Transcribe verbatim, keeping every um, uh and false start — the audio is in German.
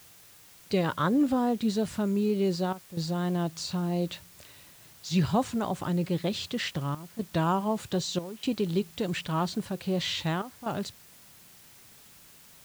Der Anwalt dieser Familie sagte seinerzeit, sie hoffen auf eine gerechte Strafe, darauf, dass solche Delikte im Straßenverkehr schärfer als